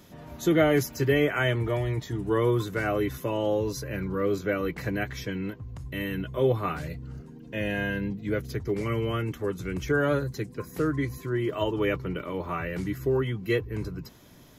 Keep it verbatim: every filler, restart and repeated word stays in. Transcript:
So guys, today I am going to Rose Valley Falls and Rose Valley Connection in Ojai. And you have to take the one oh one towards Ventura, take the thirty-three all the way up into Ojai. And before you get into the